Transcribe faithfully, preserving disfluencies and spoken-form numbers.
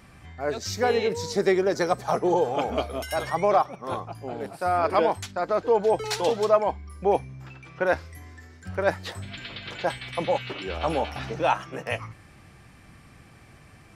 아, 시간이 좀 지체되길래 제가 바로 야 담어라. 어. 어. 자 담어. 자 또 뭐 또 뭐 담어. 뭐 그래 그래. 자 담어. 담어. 이거 안 해.